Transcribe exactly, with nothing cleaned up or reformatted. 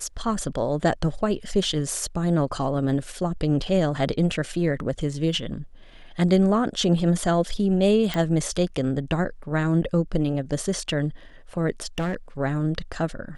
It's possible that the white fish's spinal column and flopping tail had interfered with his vision, and in launching himself he may have mistaken the dark round opening of the cistern for its dark round cover.